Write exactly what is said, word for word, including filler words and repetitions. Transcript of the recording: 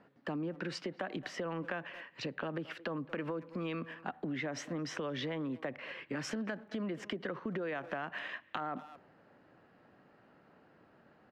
Tam je prostě ta ypsilonka, řekla bych, v tom prvotním a úžasném složení. Tak já jsem nad tím vždycky trochu dojata a